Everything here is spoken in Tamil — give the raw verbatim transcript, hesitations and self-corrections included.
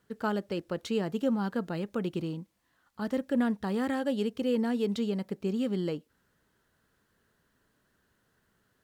எதிர்காலத்தைப் பற்றி அதிகமாக பயப்படுகிறேன். அதற்கு நான் தயாராக இருக்கிறேனா என்று எனக்குத் தெரியவில்லை.